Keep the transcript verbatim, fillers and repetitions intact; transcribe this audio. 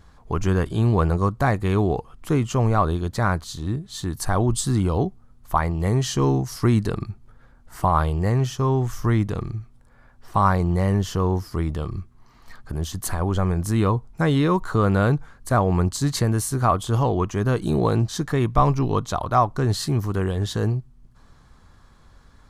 我觉得英文能够带给我最重要的一个价值是财务自由 financial freedom financial freedom financial freedom 可能是财务上面的自由，那也有可能在我们之前的思考之后，我觉得英文是可以帮助我找到更幸福的人生。